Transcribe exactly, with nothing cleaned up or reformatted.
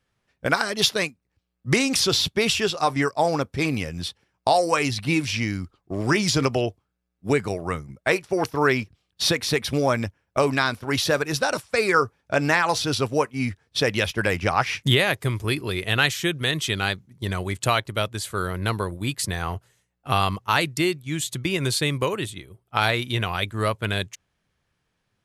And I just think being suspicious of your own opinions always gives you reasonable wiggle room. eight four three, six six one, oh nine three seven. Is that a fair analysis of what you said yesterday, Josh? Yeah, completely. And I should mention, I, you know, we've talked about this for a number of weeks now. Um, I did used to be in the same boat as you. I, you know, I grew up in a